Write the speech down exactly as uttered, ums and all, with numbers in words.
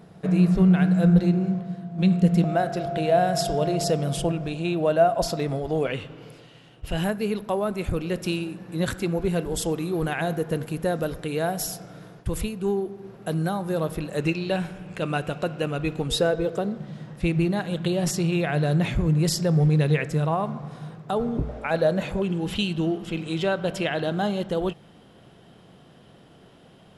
حديث عن أمر من تتمات القياس وليس من صلبه ولا أصل موضوعه. فهذه القوادح التي نختم بها الأصوليون عادة كتاب القياس تفيد الناظر في الأدلة كما تقدم بكم سابقا في بناء قياسه على نحو يسلم من الاعتراض أو على نحو يفيد في الإجابة على ما يتوجه